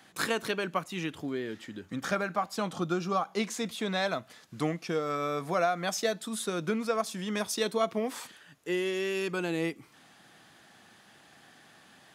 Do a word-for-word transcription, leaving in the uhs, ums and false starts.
Très très belle partie, j'ai trouvé, Tude. Une très belle partie entre deux joueurs exceptionnels. Donc euh, voilà, merci à tous de nous avoir suivis. Merci à toi, Ponf. Et bonne année.